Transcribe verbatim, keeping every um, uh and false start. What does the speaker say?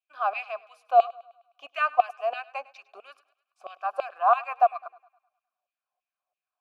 हांवें हें पुस्तक कित्याक वाचलें ना तें चिंतूनच स्वताचो राग येता म्हाका.